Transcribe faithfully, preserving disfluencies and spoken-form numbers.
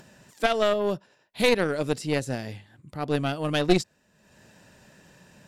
fellow hater of the T S A. Probably my one of my least